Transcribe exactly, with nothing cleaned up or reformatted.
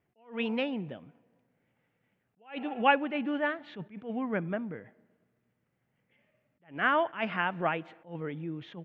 or rename them. Why, do, why would they do that? So people will remember that now I have rights over you. So